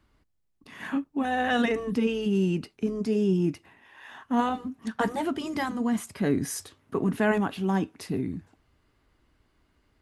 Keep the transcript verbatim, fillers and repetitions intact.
Well, indeed, indeed. Um, I've never been down the West Coast, but would very much like to.